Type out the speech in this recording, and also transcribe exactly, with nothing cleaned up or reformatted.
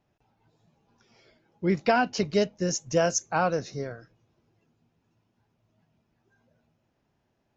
We've got to get this desk out of here.